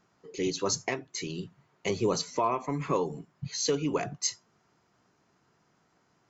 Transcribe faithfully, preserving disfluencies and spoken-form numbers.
The place was empty, and he was far from home, so he wept.